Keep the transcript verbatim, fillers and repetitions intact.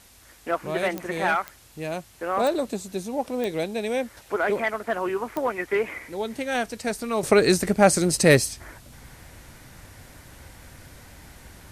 You know, from right, the vent okay. to the car. Yeah. You know? Well, look, this is, this is working away grand anyway. But I no, can't understand how you have a phone, you see. The one thing I have to test now for it is the capacitance test.